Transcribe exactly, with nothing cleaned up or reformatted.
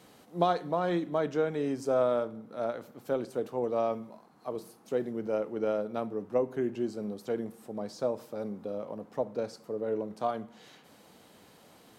My my my journey is um, uh, fairly straightforward. Um, I was trading with a, with a number of brokerages, and I was trading for myself and uh, on a prop desk for a very long time.